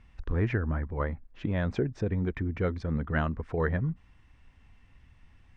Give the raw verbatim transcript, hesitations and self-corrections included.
"With pleasure, my boy," she answered, setting the two jugs on the ground before him.